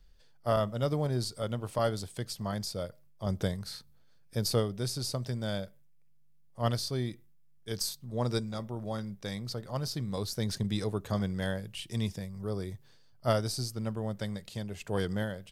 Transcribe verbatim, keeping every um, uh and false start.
Um, another one is uh, number five is a fixed mindset on things. And so this is something that honestly, it's one of the number one things. Like honestly, most things can be overcome in marriage, anything really. Uh, this is the number one thing that can destroy a marriage.